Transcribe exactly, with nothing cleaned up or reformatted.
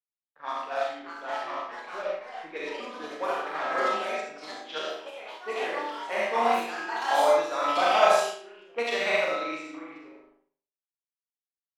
com slash music dot com to get exclusive one-of-a-kind merchandise, including shirts, stickers, and ponies, all designed by us. Get your hands on the Lazy Breeze.